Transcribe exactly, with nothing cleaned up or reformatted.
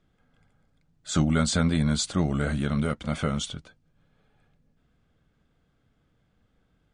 Solen sände in en stråle genom det öppna fönstret.